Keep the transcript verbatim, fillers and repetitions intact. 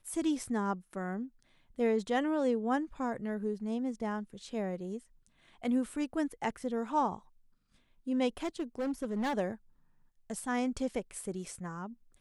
city snob firm, there is generally one partner whose name is down for charities, and who frequents Exeter Hall. You may catch a glimpse of another, a scientific city snob,